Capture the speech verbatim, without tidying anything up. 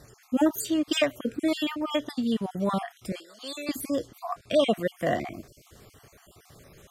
Once you get familiar with it, you will want to use it for everything.